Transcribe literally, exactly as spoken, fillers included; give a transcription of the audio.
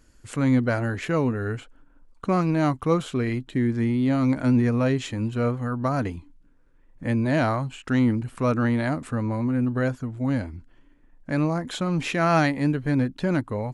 fling about her shoulders, clung now closely to the young undulations of her body, and now streamed fluttering out for a moment in a breath of wind, and like some shy, independent tentacle,